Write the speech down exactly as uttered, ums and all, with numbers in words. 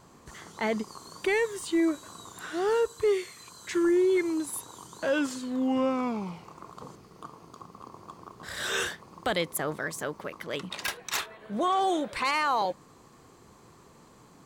and gives you happy dreams as well. But it's over so quickly. Whoa, pal!